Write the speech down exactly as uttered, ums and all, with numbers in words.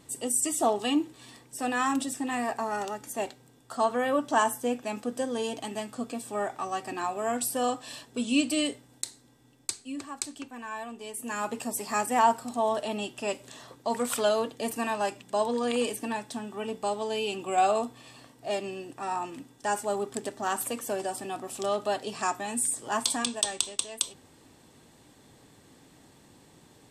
it's dissolving. So now I'm just gonna, uh, like I said, cover it with plastic, then put the lid, and then cook it for uh, like an hour or so. But you do, you have to keep an eye on this now because it has the alcohol and it could overflow. It's gonna like bubbly. It's gonna turn really bubbly and grow, and um, that's why we put the plastic so it doesn't overflow. But it happens. Last time that I did this, it